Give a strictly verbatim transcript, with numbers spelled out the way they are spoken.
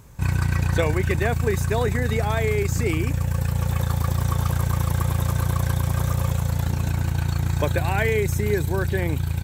So we can definitely still hear the I A C. But the I A C is working